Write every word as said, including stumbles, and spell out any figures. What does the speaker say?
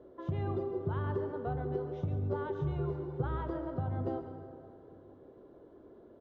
Shoe flies in the buttermilk, shoe fly, shoe flies in the buttermilk.